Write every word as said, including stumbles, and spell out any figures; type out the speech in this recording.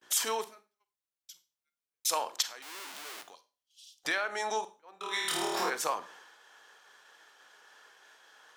수요산업에서 자유여행과 대한민국 면도기 도로코에서